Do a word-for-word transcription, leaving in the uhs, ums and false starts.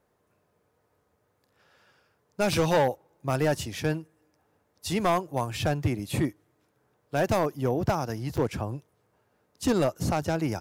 那时候，玛利亚起身，急忙往山地里去，来到犹大的一座城，进了撒加利亚